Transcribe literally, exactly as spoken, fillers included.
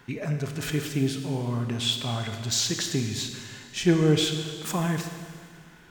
the end of the fifties or the start of the sixties. She wears five